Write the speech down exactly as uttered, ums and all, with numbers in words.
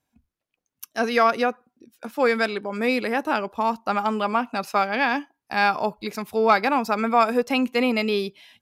alltså jag, jag får ju en väldigt bra möjlighet här att prata med andra marknadsförare. Och liksom fråga dem så här, men vad, hur tänkte ni när ni